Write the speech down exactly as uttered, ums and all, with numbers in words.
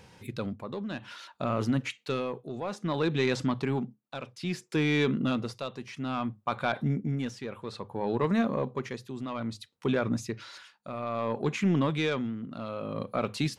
и тому подобное. Значит, у вас на лейбле, я смотрю, артисты достаточно пока не сверхвысокого уровня по части узнаваемости, популярности. Очень многие артисты